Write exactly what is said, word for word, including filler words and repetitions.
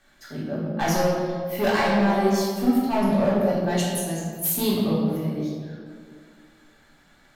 Also, für einmalig fünftausend Euro werden beispielsweise zehn Euro fällig.